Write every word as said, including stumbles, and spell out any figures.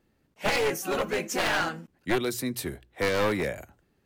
Hey, it's Little Big Town. You're listening to Hell Yeah.